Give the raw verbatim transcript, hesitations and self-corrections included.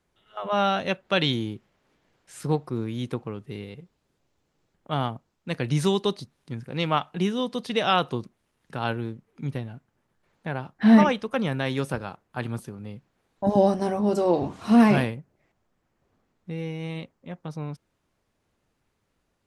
はやっぱりすごくいいところで、まあ、なんかリゾート地っていうんですかね。まあ、リゾート地でアートがあるみたいな。だから、ハはい。ワイとかにはない良さがありますよね。おお、なるほど。はい。はい。で、やっぱその